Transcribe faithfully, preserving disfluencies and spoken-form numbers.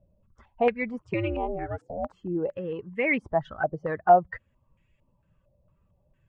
Hey, if you're just tuning in, you're listening to a very special episode of